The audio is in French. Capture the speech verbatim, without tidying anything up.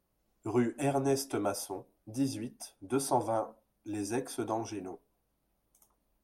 Rue Ernest Masson, dix-huit, deux cent vingt Les Aix-d'Angelo